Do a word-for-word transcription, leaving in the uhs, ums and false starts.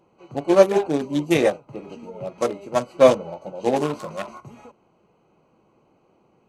僕がよく ディージェー やってる時にやっぱり一番使うのはこのロールですよね。